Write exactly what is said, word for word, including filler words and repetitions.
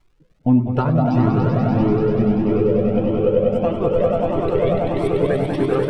Un dungeon.